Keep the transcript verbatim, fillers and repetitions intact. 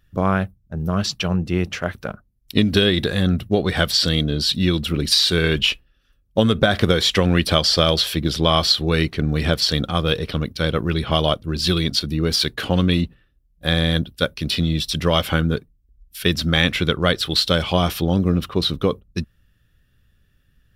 buy a nice John Deere tractor. Indeed, and what we have seen is yields really surge on the back of those strong retail sales figures last week, and we have seen other economic data really highlight the resilience of the U S economy, and that continues to drive home the Fed's mantra that rates will stay higher for longer. And of course, we've got the